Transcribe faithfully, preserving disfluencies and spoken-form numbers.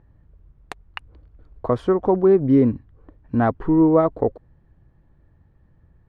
Kɔsɔlkɔbɔ ebien na kuruwa kɔk .